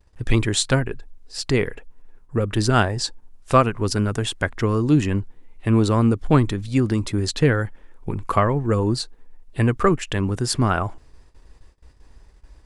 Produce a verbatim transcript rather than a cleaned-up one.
The painter started, stared, rubbed his eyes, thought it was another spectral illusion, and was on the point of yielding to his terror when Carl rose and approached him with a smile.